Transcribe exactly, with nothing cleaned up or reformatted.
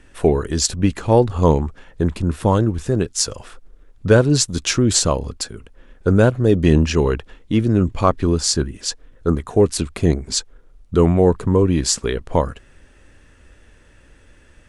For is to be called home and confined within itself. That is the true solitude, and that may be enjoyed even in populous cities and the courts of kings, though more commodiously apart.